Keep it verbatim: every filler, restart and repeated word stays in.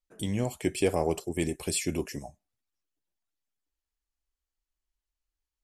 ignore que Pierre a retrouvé les précieux documents.